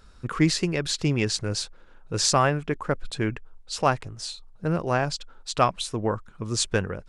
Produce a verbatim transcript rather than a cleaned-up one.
Increasing abstemiousness, the sign of decrepitude, slackens, and at last stops the work of the spindrift.